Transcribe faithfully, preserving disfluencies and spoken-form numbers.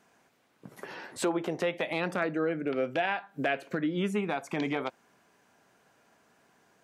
So we can take the antiderivative of that. That's pretty easy. That's going to give us